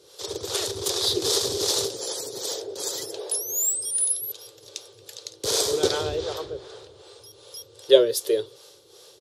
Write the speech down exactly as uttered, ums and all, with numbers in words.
Ya ves, tío.